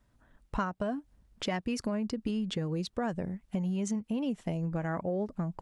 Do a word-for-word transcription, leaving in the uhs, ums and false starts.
Papa, Jappy's going to be Joey's brother, and he isn't anything but our old uncle.